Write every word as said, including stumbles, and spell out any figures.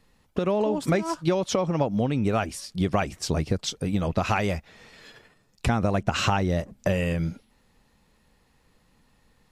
They're all over, mate. Are. You're talking about money. You're right. You're right. Like it's you know the higher, kind of like the higher um,